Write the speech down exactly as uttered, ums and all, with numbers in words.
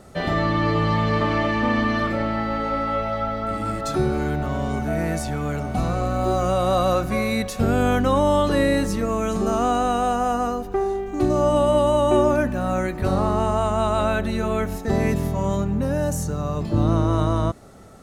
Eternal is your love, eternal is your love, Lord our God, your faithfulness abounds.